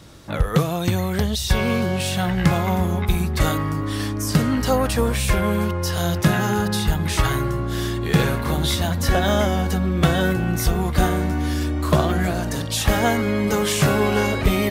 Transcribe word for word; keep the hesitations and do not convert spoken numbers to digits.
若有人欣赏某一段，参透就是他的江山。月光下他的满足感，狂热的颤抖输了一